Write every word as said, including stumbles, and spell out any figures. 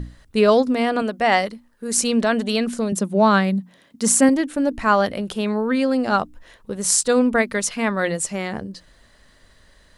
The old man on the bed, who seemed under the influence of wine, descended from the pallet and came reeling up with a stonebreaker's hammer in his hand.